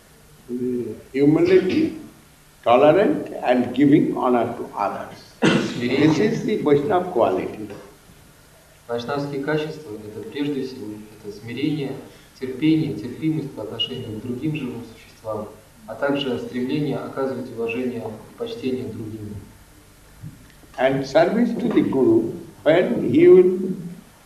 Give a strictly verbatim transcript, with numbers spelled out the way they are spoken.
humility, tolerant and giving honor to others. This is the Vaishnava quality. Вайшнавские качества – это прежде всего это смирение, терпение, терпимость по отношению к другим живым существам, а также стремление оказывать уважение и почтение другим. And service to the Guru, when he will